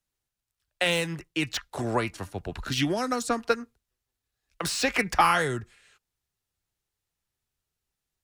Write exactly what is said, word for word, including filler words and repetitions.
And it's great for football because you want to know something? I'm sick and tired